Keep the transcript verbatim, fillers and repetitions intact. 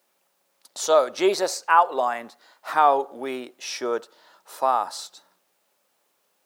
So Jesus outlined how we should fast.